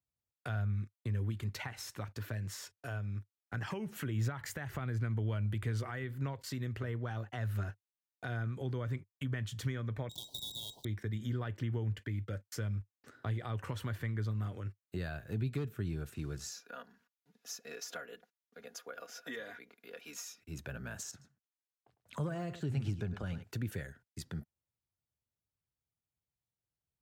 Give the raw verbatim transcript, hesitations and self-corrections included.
um, you know, we can test that defense. Um, and hopefully Zach Stefan is number one, because I've not seen him play well ever. Um, although I think you mentioned to me on the pod week that he, he likely won't be, but um, I, I'll cross my fingers on that one. Yeah, it'd be good for you if he was um, started against Wales. Yeah, be, yeah, he's he's been a mess. Although I actually think he's been playing. To be fair, he's been